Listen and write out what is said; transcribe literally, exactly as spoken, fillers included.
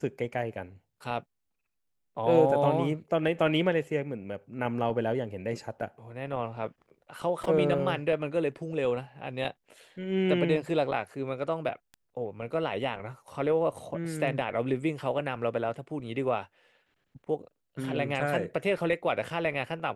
ศึกใกล้ๆกันครับอ๋อเออแต่ตอนนี้ตอนนี้ตอนนี้มาเลเซียเหมือนแบบนำเราไปแล้วอย่างเห็นได้ชัดอ่ะโอ้แน่นอนครับเขาเอเขามีน้ำมันด้วยมันก็เลยพุ่งเร็วนะอันเนี้ยอืแต่ประเด็นคือมหลักๆคือมันก็ต้องแบบโอ้มันก็หลายอย่างนะเขาเรียกว่า อืม standard of living เขาก็นำเราไปแล้วถ้าพูดอย่างนี้ดีกว่าพวกอืมค่าแรงงานใช่ขั้นประเทศเขาเล็กกว่าแต่ค่าแรงงานขั้นต่ำ